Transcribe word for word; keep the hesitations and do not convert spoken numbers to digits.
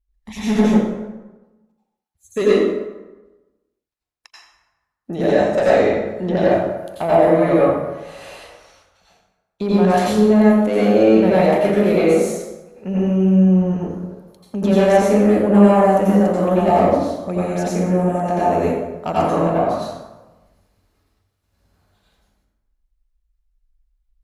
Sí. Ya, está bien, ya. Ahora voy yo. Imagínate, vaya, ¿qué prefieres? Mm, ¿Llegar siempre una hora antes a todos lados o llegar siempre una hora tarde a todos lados?